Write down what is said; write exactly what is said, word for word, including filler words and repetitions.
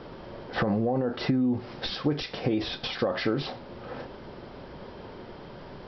from one or two switch case structures.